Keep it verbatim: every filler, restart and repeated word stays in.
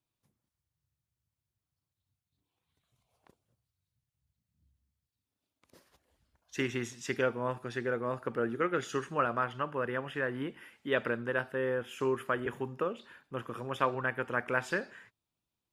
Sí, sí, sí sí que lo conozco, sí que lo conozco, pero yo creo que el surf mola más, ¿no? Podríamos ir allí y aprender a hacer surf allí juntos. Nos cogemos alguna que otra clase.